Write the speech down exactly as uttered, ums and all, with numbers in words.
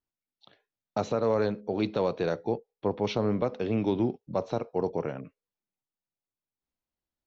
Azaroaren hogeita baterako proposamen bat egingo du Batzar Orokorrean.